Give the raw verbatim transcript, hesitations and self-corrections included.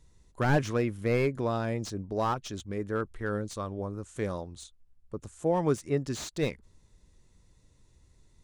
Gradually, vague lines and blotches made their appearance on one of the films, but the form was indistinct.